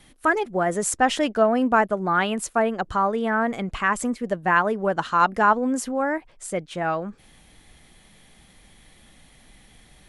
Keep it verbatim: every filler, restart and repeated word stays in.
Fun it was, especially going by the lions fighting Apollyon and passing through the valley where the hobgoblins were, said Joe.